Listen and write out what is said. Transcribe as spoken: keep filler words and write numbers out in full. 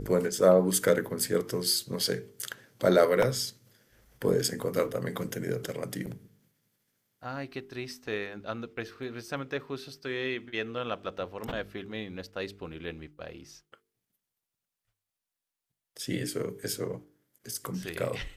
pones a buscar con ciertos, no sé, palabras, puedes encontrar también contenido alternativo. Ay, qué triste. Ando- pres- precisamente justo estoy viendo en la plataforma de Filmin y no está disponible en mi país. Sí, eso, eso es Sí. complicado.